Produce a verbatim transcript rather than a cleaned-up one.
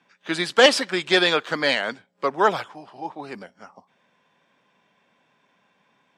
Because he's basically giving a command, but we're like, whoa, whoa, wait a minute, no.